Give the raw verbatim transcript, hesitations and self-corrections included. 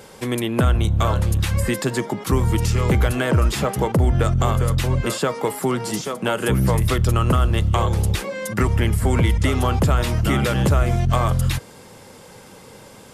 Mimi ni nani ah uh. Sitaje kuprove it Pika nairo nishakwa buda ah uh. Nishakwa fulji na refa veto na nane ah uh. Brooklyn fully demon time killer time ah uh.